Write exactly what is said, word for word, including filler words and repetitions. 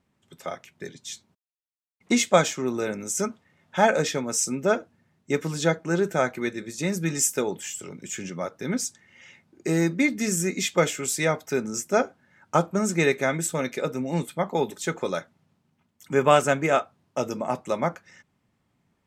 bu takipler için. İş başvurularınızın her aşamasında yapılacakları takip edebileceğiniz bir liste oluşturun. Üçüncü maddemiz. Bir dizi iş başvurusu yaptığınızda atmanız gereken bir sonraki adımı unutmak oldukça kolay. Ve bazen bir adımı atlamak